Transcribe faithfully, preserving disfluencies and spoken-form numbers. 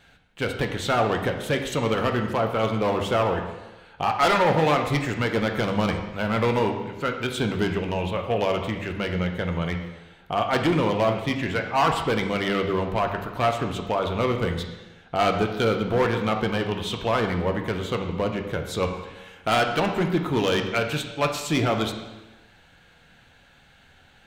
just take a salary cut, take some of their one hundred five thousand dollars salary. Uh, I don't know a whole lot of teachers making that kind of money, and I don't know if this individual knows a whole lot of teachers making that kind of money. Uh, I do know a lot of teachers that are spending money out of their own pocket for classroom supplies and other things uh, that uh, the board has not been able to supply anymore because of some of the budget cuts. So uh, don't drink the Kool-Aid. Uh, just let's see how this